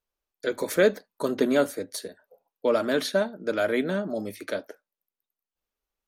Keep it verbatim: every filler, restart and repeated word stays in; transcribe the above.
El cofret contenia el fetge, o la melsa de la reina momificat.